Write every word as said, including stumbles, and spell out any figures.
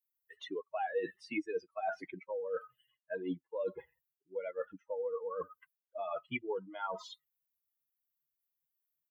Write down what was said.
to a class. It sees it as a classic controller, and then you plug whatever controller or uh, keyboard and mouse